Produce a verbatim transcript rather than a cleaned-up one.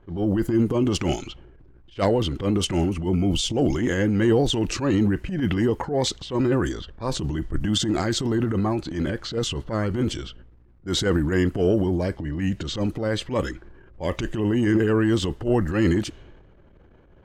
within thunderstorms. Showers and thunderstorms will move slowly and may also train repeatedly across some areas, possibly producing isolated amounts in excess of five inches. This heavy rainfall will likely lead to some flash flooding, particularly in areas of poor drainage